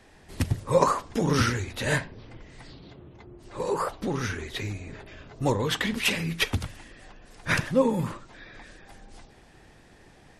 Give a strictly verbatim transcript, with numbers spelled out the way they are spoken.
Ох, пуржит, а! Ох, пуржит, и мороз крепчает. Ну...